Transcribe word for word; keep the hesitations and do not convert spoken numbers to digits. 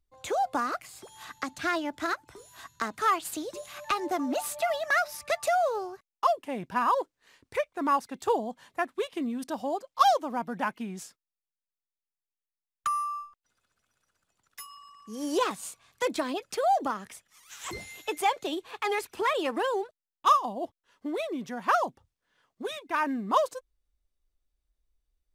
toolbox, a tire pump, a car seat, and the mystery Mouse-Skatool. Okay, pal. Pick the Mouse-Skatool that we can use to hold all the rubber duckies. Yes, the giant toolbox. It's empty, and there's plenty of room. Oh, we need your help. We've gotten most of